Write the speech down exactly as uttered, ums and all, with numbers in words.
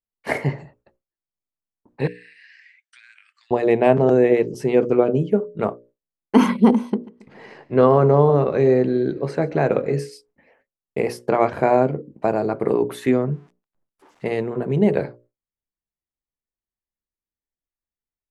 Como el enano del Señor de los Anillos. No, no, no. El, o sea, claro, es, es trabajar para la producción en una minera.